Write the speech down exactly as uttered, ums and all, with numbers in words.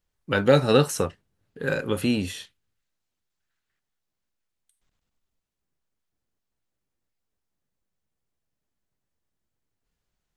ما البلد هتخسر. آه، مفيش.